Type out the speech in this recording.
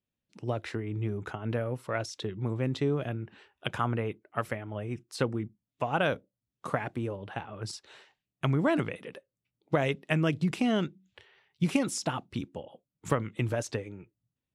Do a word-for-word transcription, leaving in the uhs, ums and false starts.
luxury new condo for us to move into and accommodate our family. So we bought a crappy old house and we renovated it, right? And like you can't you can't stop people from investing